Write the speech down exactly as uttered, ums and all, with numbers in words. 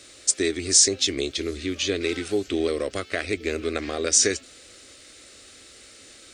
Esteve recentemente no Rio de Janeiro e voltou à Europa carregando na mala